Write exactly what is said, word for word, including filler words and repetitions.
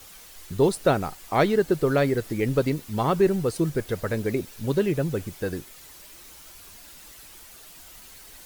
தோஸ்தானா ஆயிரத்து தொள்ளாயிரத்து எண்பதின் மாபெரும் வசூல் பெற்ற படங்களில் முதலிடம் வகித்தது.